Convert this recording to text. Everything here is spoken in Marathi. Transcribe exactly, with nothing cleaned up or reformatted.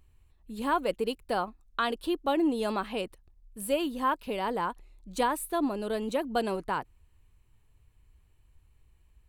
ह्या व्यतिरिक्त आणखी पण नियम आहेत जे ह्या खेळाला जास्त मनोरंजक बनवतात.